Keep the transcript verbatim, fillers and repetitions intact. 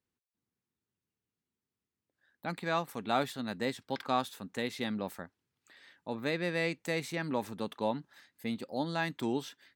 Dankjewel voor het luisteren naar deze podcast van T C M Lover. Op w w w punt t c m lover punt com vind je online tools